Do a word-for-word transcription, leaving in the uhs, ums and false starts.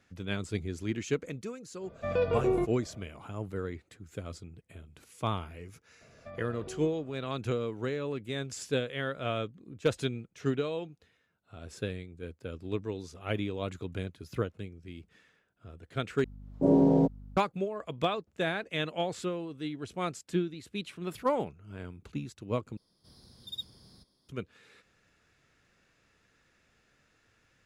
denouncing his leadership and doing so by voicemail. How very two thousand five. Erin O'Toole went on to rail against uh, uh, Justin Trudeau, uh, saying that uh, the Liberals' ideological bent is threatening the uh, the country. Talk more about that and also the response to the speech from the throne. I am pleased to welcome